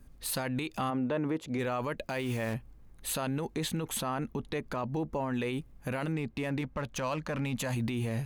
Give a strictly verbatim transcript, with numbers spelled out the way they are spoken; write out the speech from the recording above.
ਸਾਡੀ ਆਮਦਨ ਵਿੱਚ ਗਿਰਾਵਟ ਆਈ ਹੈ। ਸਾਨੂੰ ਇਸ ਨੁਕਸਾਨ ਉੱਤੇ ਕਾਬੂ ਪਾਉਣ ਲਈ ਰਣਨੀਤੀਆਂ ਦੀ ਪੜਚੋਲ ਕਰਨੀ ਚਾਹੀਦੀ ਹੈ।